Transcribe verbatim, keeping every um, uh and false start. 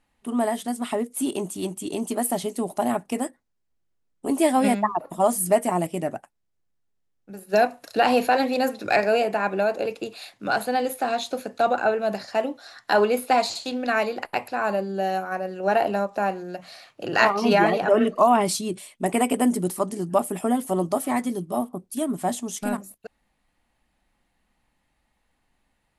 طول ملهاش لازمه حبيبتي، انت انت انت بس عشان انت مقتنعه بكده، وانت غاويه امم. تعب، خلاص اثبتي على كده بقى. بالظبط. لا هي فعلا في ناس بتبقى غاويه دعب، اللي هو تقولك ايه، ما اصل انا لسه هشطه في الطبق اول ما ادخله، او لسه هشيل من عليه الاكل على ال... على الورق اللي هو بتاع ال... اه الاكل عادي، يعني عايزه اقول قبل. لك اه هشيل، ما كده كده انت بتفضي الاطباق في الحلل، فنضفي عادي الاطباق وحطيها، ما فيهاش مشكله. ما